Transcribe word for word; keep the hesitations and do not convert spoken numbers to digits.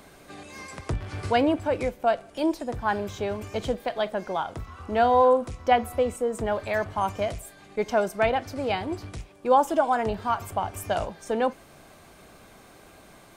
When you put your foot into the climbing shoe, it should fit like a glove. No dead spaces, no air pockets, your toes right up to the end. You also don't want any hot spots though, so no